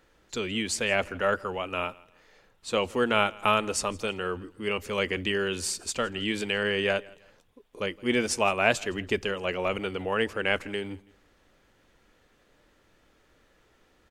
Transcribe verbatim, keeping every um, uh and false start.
to use, say, after dark or whatnot. So if we're not on to something or we don't feel like a deer is starting to use an area yet, like we did this a lot last year. We'd get there at like eleven in the morning for an afternoon